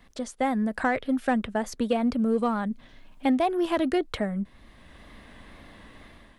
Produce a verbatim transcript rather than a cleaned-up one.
Just then the cart in front of us began to move on, and then we had a good turn.